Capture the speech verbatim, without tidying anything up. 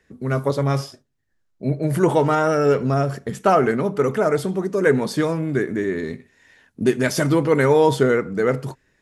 una cosa más, un, un flujo más, más estable, ¿no? Pero claro, es un poquito la emoción de, de, de- de hacer tu propio negocio, de, de ver tus